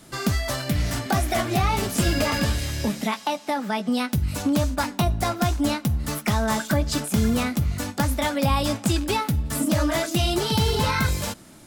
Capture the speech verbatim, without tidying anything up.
Поздравляю тебя! Утро этого дня, небо этого дня, в колокольчик звеня. Поздравляю тебя с днем рождения!